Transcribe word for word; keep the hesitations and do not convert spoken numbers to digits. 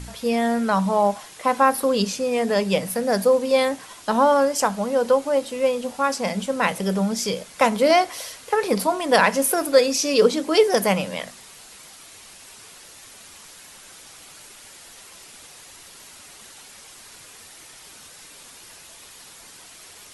片，然后开发出一系列的衍生的周边，然后小朋友都会去愿意去花钱去买这个东西，感觉他们挺聪明的，而且设置了一些游戏规则在里面。